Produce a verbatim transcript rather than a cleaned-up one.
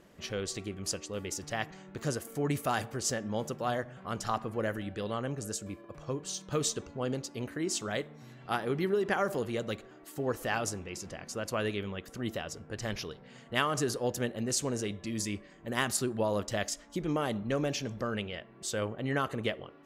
chose to give him such low base attack because of forty-five percent multiplier on top of whatever you build on him, because this would be a post post deployment increase, right? Uh, it would be really powerful if he had like four thousand base attack, so that's why they gave him like three thousand potentially. Now onto his ultimate, and this one is a doozy, an absolute wall of text. Keep in mind, no mention of burning yet, so, and you're not going to get one.